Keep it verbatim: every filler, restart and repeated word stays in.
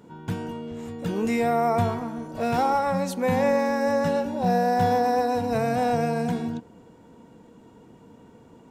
and the eyes met.